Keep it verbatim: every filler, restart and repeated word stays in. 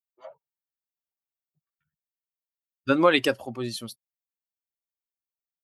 Donne-moi les quatre propositions s